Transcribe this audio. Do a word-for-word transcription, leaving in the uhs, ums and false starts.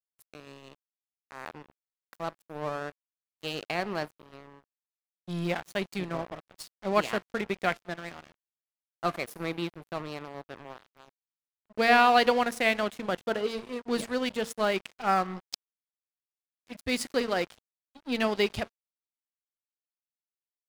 a um, club for gay and lesbian. Yes, I do know about this. I watched yeah. a pretty big documentary on it. Okay, so maybe you can fill me in a little bit more. Well, I don't want to say I know too much, but it, it was yeah. really just like, um, it's basically like, you know, they kept